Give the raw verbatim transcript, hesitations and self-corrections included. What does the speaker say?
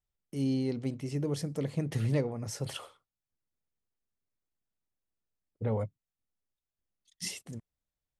y el veintisiete por ciento de la gente opina como nosotros. Pero bueno, sí,